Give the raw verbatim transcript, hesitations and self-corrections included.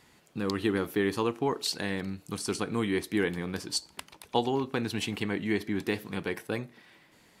Now over here we have various other ports. Um, notice there's like no U S B or anything on this. It's, although when this machine came out, U S B was definitely a big thing.